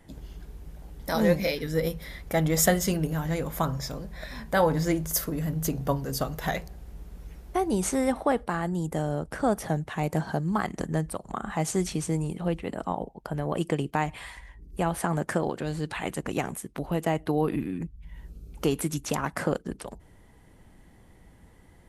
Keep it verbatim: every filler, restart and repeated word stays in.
然后就可以就是哎、嗯，感觉身心灵好像有放松，但我就是一直处于很紧绷的状态。但你是会把你的课程排得很满的那种吗？还是其实你会觉得哦，可能我一个礼拜要上的课我就是排这个样子，不会再多余给自己加课这种？